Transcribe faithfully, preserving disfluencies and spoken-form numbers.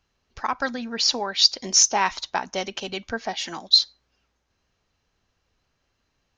Properly resourced and staffed by dedicated professionals.